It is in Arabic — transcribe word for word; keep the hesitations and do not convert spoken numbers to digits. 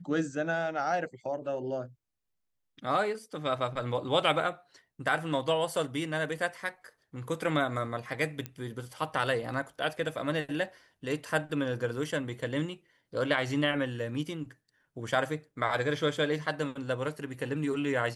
كويز، انا انا عارف الحوار ده والله. اه يا اسطى، ف- ف- فالوضع بقى، انت عارف الموضوع وصل بيه ان انا بقيت اضحك من كتر ما, ما, ما الحاجات بت بت- بتتحط عليا. يعني انا كنت قاعد كده في امان الله، لقيت حد من الجرادويشن بيكلمني يقول لي عايزين نعمل ميتنج ومش عارف ايه. بعد كده شويه شويه لقيت حد من اللابوراتوري بيكلمني يقول لي عايزين